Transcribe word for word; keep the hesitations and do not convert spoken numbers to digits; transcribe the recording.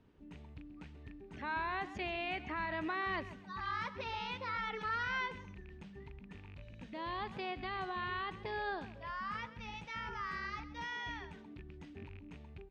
थ से थर्मस। थ से थर्मस। द से दवात। द